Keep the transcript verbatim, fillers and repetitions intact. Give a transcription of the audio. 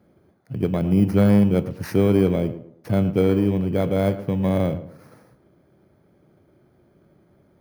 I get my knee drained at the facility at like ten thirty when we got back from uh,